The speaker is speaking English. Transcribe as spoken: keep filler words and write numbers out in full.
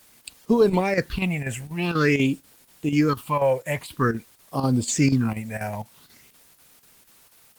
who, in my opinion, is really the U F O expert on the scene right now.